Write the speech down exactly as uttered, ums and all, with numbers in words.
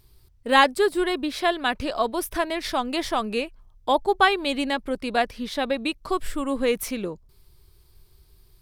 রাজ্য জুড়ে বিশাল মাঠে অবস্থানের সঙ্গে সঙ্গে অকুপাই মেরিনা প্রতিবাদ হিসাবে বিক্ষোভ শুরু হয়েছিল।